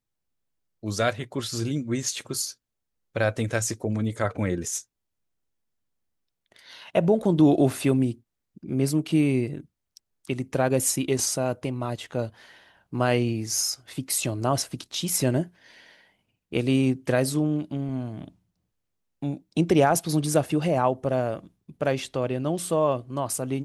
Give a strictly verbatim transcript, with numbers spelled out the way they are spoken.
Usar recursos linguísticos para tentar se comunicar com eles. É bom quando o filme, mesmo que ele traga esse, essa temática mais ficcional, essa fictícia, né? Ele traz um, um, um, entre aspas, um desafio real para para a história. Não só, nossa, ali-